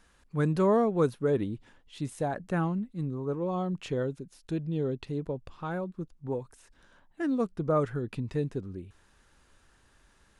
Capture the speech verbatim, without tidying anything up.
When Dora was ready, she sat down in the little armchair that stood near a table piled with books, and looked about her contentedly.